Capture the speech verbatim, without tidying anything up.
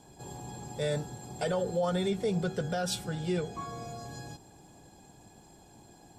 And I don't want anything but the best for you.